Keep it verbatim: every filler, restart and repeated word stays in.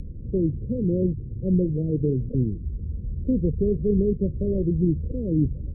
They come in on the rival team. Super says they need to follow the U K